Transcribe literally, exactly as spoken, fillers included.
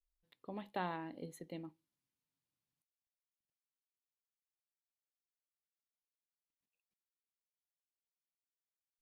¿Cómo está ese tema?